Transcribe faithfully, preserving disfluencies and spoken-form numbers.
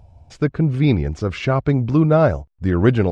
the convenience of shopping Blue Nile, the original